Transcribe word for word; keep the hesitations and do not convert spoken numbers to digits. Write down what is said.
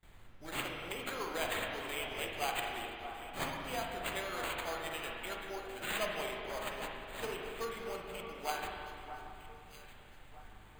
When some major arrests were made late last week, shortly after terrorists targeted an airport and a subway in Brussels, killing thirty-one people last week.